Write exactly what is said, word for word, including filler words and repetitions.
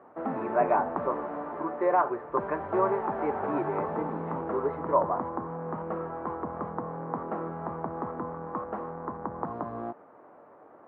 Il ragazzo sfrutterà questa occasione per dire ai suoi amici dove si trova.